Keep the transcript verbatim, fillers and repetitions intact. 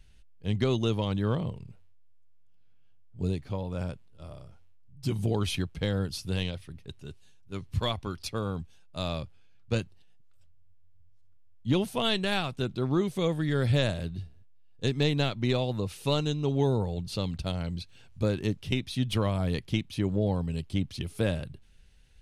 and go live on your own. What do they call that? Uh, divorce your parents thing. I forget the, the proper term. Uh, but you'll find out that the roof over your head, it may not be all the fun in the world sometimes, but it keeps you dry, it keeps you warm, and it keeps you fed.